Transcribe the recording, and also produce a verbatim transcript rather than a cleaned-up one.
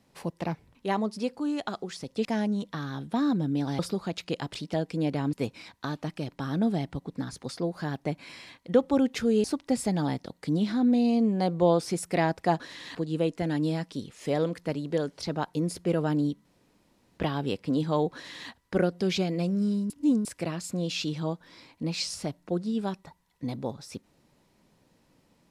fotra. Já moc děkuji a už se těškání a vám, milé posluchačky a přítelkyně dámzy a také pánové, pokud nás posloucháte, doporučuji, supte se na léto knihami nebo si zkrátka podívejte na nějaký film, který byl třeba inspirovaný právě knihou, protože není nic krásnějšího, než se podívat nebo si